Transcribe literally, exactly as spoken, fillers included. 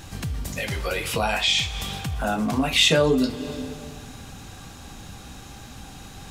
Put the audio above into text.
Everybody, Flash. Um, I'm like Sheldon.